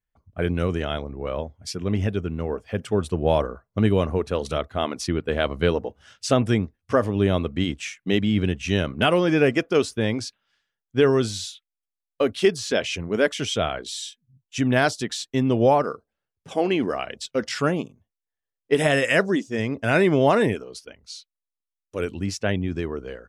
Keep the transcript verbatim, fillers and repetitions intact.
I didn't know the island well. I said, let me head to the north, head towards the water. Let me go on hotels dot com and see what they have available. Something preferably on the beach, maybe even a gym. Not only did I get those things, there was a kids session with exercise, gymnastics in the water, pony rides, a train. It had everything, and I didn't even want any of those things. But at least I knew they were there.